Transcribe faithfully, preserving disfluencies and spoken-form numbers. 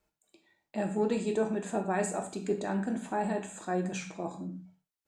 Er wurde jedoch mit Verweis auf die Gedankenfreiheit freigesprochen.